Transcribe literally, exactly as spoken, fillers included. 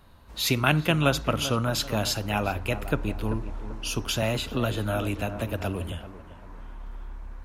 Si manquen les persones que assenyala aquest capítol, succeeix la Generalitat de Catalunya.